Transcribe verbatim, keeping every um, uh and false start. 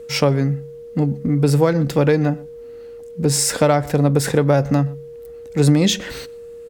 Що він? Ну, безвольна тварина, безхарактерна, безхребетна. Розумієш?